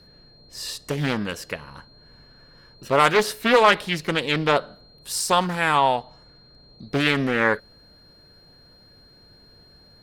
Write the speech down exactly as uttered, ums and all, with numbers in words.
stand this guy. But I just feel like he's going to end up somehow being there.